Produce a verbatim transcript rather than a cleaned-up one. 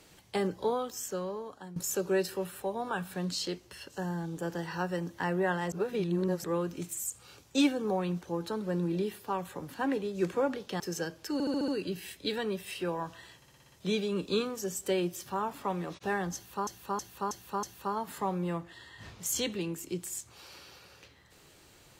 And also, I'm so grateful for my friendship um, that I have, and I realize living abroad, it's even more important when we live far from family. You probably can do that too, if, even if you're living in the States, far from your parents, far, far, far, far, far from your siblings. It's